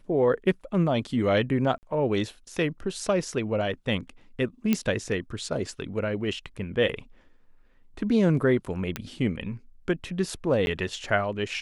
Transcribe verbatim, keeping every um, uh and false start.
For if, unlike you, I do not always say precisely what I think, at least I say precisely what I wish to convey. To be ungrateful may be human, but to display it is childish